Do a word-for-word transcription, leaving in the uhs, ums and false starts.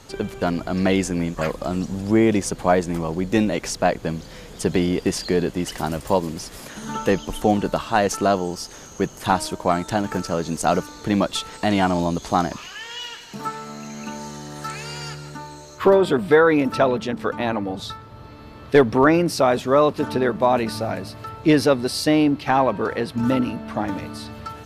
Have done amazingly well and really surprisingly well. We didn't expect them to be this good at these kind of problems. They've performed at the highest levels with tasks requiring technical intelligence out of pretty much any animal on the planet. Crows are very intelligent for animals. Their brain size relative to their body size is of the same caliber as many primates.